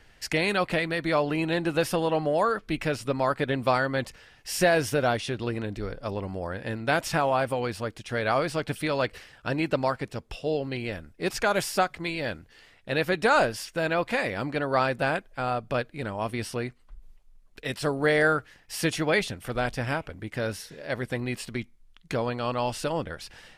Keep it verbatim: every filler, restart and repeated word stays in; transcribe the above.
Skane, okay, maybe I'll lean into this a little more because the market environment says that I should lean into it a little more. And that's how I've always liked to trade. I always like to feel like I need the market to pull me in. It's got to suck me in. And if it does, then okay, I'm going to ride that. Uh, but, you know, obviously, it's a rare situation for that to happen because everything needs to be going on all cylinders.